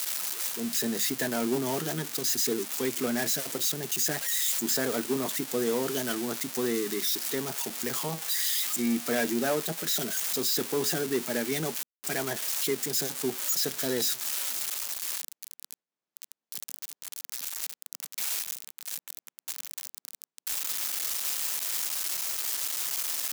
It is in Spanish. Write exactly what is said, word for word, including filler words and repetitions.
donde se necesitan algunos órganos, entonces se puede clonar a esa persona y quizás usar algunos tipos de órganos, algunos tipos de, de sistemas complejos y para ayudar a otras personas. Entonces se puede usar de para bien o para mal. ¿Qué piensas tú acerca de eso?